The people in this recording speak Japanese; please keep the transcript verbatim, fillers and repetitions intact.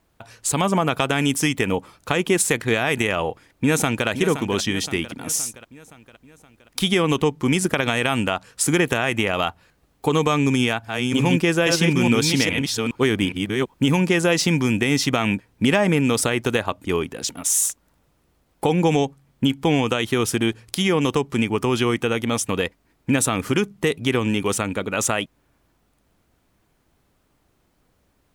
さまざまな課題についての解決策やアイデアを皆さんから広く募集していきます。企業のトップ自らが選んだ優れたアイデアは、この番組や日本経済新聞の紙面および日本経済新聞電子版未来面のサイトで発表いたします。今後も日本を代表する企業のトップにご登場いただきますので、皆さんふるって議論にご参加ください。